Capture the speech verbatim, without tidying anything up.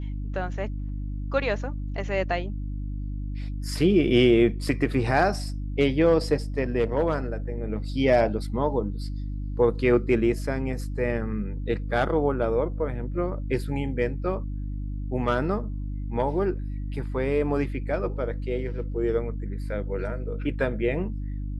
Entonces, curioso ese detalle. Sí, y si te fijas, ellos este, le roban la tecnología a los moguls, porque utilizan este, el carro volador, por ejemplo, es un invento humano, mogul, que fue modificado para que ellos lo pudieran utilizar volando. Y también